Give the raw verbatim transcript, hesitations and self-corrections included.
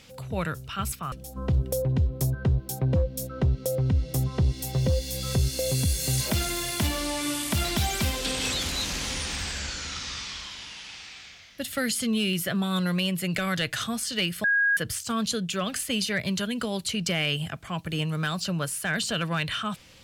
quarter past five. But first in news, a man remains in Garda custody for substantial drug seizure in Donegal today. A property in Ramelton was searched at around half